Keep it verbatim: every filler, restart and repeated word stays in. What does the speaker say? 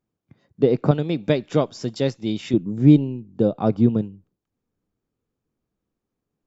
The economic backdrop suggests they should win the argument.